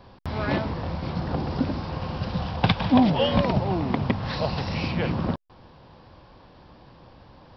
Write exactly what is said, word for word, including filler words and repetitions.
Oh, oh, oh shit.